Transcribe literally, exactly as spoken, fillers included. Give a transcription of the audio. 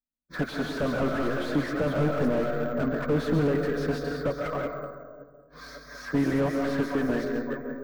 Stanhopea, C. stanhopinae, and the closely related sister subtribe, Coeliophysinae.